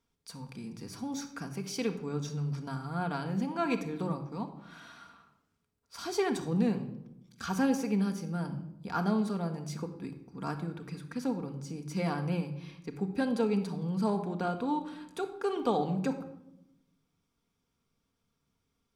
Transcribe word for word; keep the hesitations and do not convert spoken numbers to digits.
저기 이제 성숙한 섹시를 보여주는구나 라는 생각이 들더라고요. 사실은 저는 가사를 쓰긴 하지만 이 아나운서라는 직업도 있고 라디오도 계속해서 그런지 제 안에 이제 보편적인 정서보다도 조금 더 엄격